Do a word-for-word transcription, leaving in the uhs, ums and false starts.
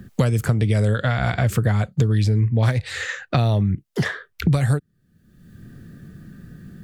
why they've come together. Uh, I forgot the reason why. Um, but her